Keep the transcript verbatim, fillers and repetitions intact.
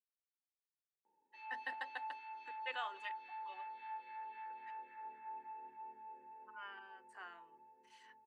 그때가 언제 어. 아 참.